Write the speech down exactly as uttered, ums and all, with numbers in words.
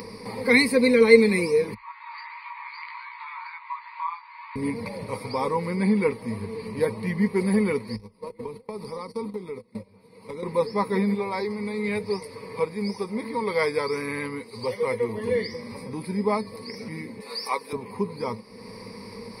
कहीं से भी लड़ाई में नहीं है। अखबारों में नहीं लड़ती है या टीवी पे नहीं लड़ती है, बसपा धरातल पे लड़ती है। अगर बसपा कहीं लड़ाई में नहीं है तो फर्जी मुकदमे क्यों लगाए जा रहे हैं बसपा के ऊपर? दूसरी बात कि आप जब खुद जाते